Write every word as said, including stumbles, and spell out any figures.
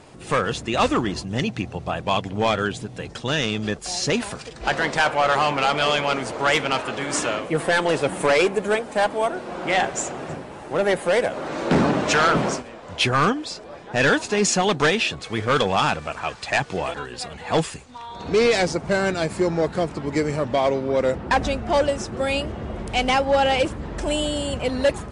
First, the other reason many people buy bottled water is that they claim it's safer. I drink tap water home, and I'm the only one who's brave enough to do so. Your family's afraid to drink tap water? Yes. What are they afraid of? Germs. Germs? At Earth Day celebrations, we heard a lot about how tap water is unhealthy. Me, as a parent, I feel more comfortable giving her bottled water. I drink Poland Spring, and that water is clean. It looks